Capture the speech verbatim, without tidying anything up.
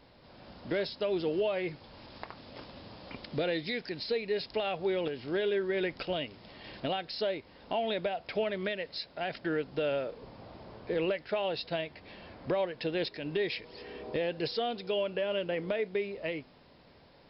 dress those away. But as you can see, this flywheel is really, really clean. And like I say, only about twenty minutes after the electrolysis tank brought it to this condition. And the sun's going down, and there may be a